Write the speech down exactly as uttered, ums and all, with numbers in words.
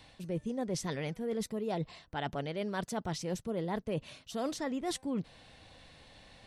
vecino de San Lorenzo del Escorial para poner en marcha paseos por el arte. Son salidas culturales